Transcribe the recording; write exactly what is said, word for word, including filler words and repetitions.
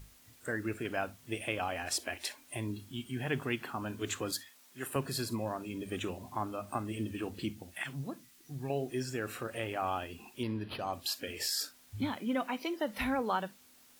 very briefly about the A I aspect. And you, you had a great comment, which was your focus is more on the individual, on the on the individual people. And what role is there for A I in the job space? Yeah, you know, I think that there are a lot of